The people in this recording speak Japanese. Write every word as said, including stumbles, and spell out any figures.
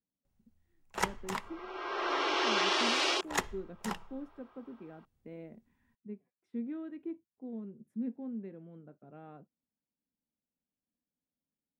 であといちねんめのいちねんコースが欠航しちゃった時があって、で修行で結構詰め込んでるもんだから、